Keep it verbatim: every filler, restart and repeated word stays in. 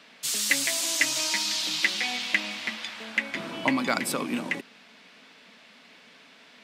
Oh my God, so, you know,